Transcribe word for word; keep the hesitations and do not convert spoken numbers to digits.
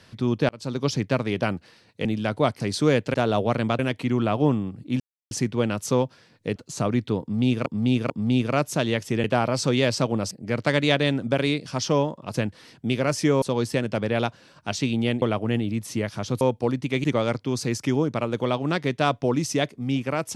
dute arratsaldeko seitardietan. Enildakoak zaizue treta laugarren batenak hiru lagun hil zituen atzo, et zauritu migra, migra, migratzaileak ziren eta arrazoia ezagunaz. Gertakariaren berri jaso, atzen, migrazio zogoizean eta berehala hasi ginen lagunen iritziak jaso. Politika egiteko agertu zaizkigu iparraldeko lagunak eta poliziak migratza